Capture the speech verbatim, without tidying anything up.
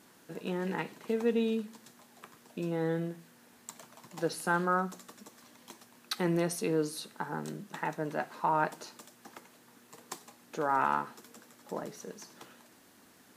an activity in the summer, and this is um, happens at hot, dry places.